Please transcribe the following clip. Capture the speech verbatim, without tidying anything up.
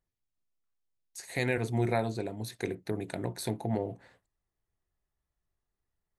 géneros muy raros de la música electrónica, ¿no? Que son como,